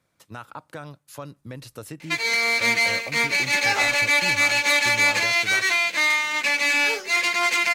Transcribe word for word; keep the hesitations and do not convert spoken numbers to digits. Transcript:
Nach Abgang von Manchester City und äh, Onkel und